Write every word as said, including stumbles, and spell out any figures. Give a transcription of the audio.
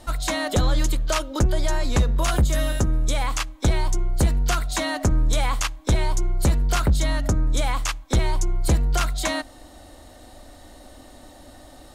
Делаю тикток, будто я ебучий. Yeah, yeah, тикток чек. Yeah, yeah, тикток чек. Yeah, yeah, тикток чек.